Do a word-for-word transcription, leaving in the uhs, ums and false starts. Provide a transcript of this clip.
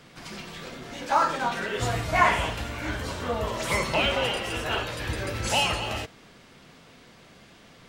Survival.